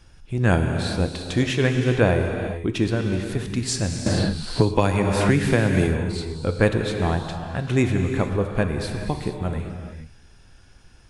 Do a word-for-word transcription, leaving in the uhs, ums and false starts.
He knows that two shillings a day, which is only fifty cents, will buy him three fair meals, a bed at night, and leave him a couple of pennies for pocket money.